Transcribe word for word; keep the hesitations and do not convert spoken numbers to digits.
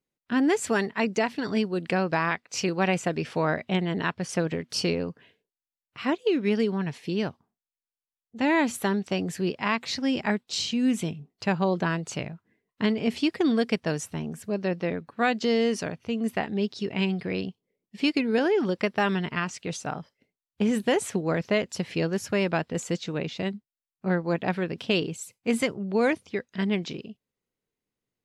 On this one, I definitely would go back to what I said before in an episode or two. How do you really want to feel? There are some things we actually are choosing to hold on to. And if you can look at those things, whether they're grudges or things that make you angry, if you could really look at them and ask yourself, is this worth it to feel this way about this situation? Or whatever the case, is it worth your energy?